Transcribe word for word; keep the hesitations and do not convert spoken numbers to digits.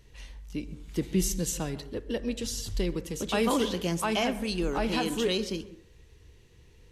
The, the business side. Let, let me just stay with this. But you I've voted re- against I every have, European treaty.